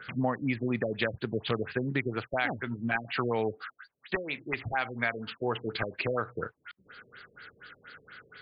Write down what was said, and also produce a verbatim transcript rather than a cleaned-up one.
more easily digestible sort of thing, because the faction's yeah. natural state is having that enforcer type character.